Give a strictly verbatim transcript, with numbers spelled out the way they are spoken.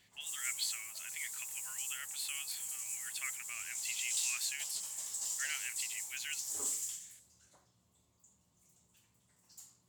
older episodes, I think a couple of our older episodes, um, we were talking about M T G lawsuits, or not M T G Wizards.